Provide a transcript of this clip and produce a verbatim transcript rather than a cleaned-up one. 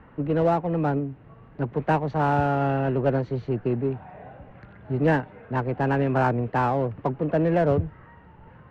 Yung ginawa ko naman, nagpunta ako sa lugar ng C C T V. Yun nga, nakita namin maraming tao. Pagpunta nila ron,